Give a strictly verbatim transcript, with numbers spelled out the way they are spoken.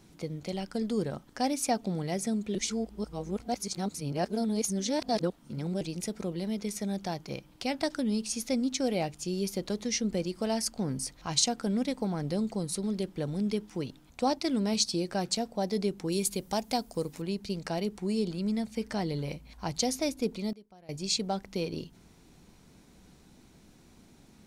de la căldură, care se acumulează în plășul înmărință probleme de sănătate. Chiar dacă nu există nicio reacție, este totuși un pericol ascuns, așa că nu recomandăm consumul de plămâni de pui. Toată lumea știe că acea coadă de pui este partea corpului prin care puii elimină fecalele. Aceasta este plină de paraziți și bacterii.